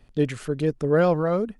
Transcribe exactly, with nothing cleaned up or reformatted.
Did you forget the railroad?